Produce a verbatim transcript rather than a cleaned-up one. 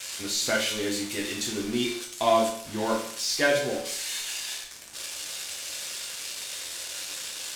and especially as you get into the meat of your schedule.